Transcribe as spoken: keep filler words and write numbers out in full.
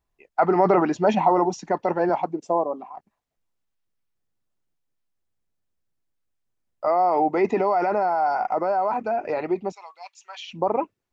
قبل ما اضرب السماش احاول ابص كده بطرف عيني لو حد بيصور ولا حاجه. اه وبقيت اللي هو اللي انا اضيع واحده، يعني بقيت مثلا لو ضيعت سماش بره